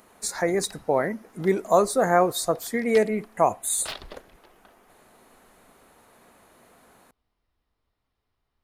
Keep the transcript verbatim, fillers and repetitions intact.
This highest point will also have subsidiary tops.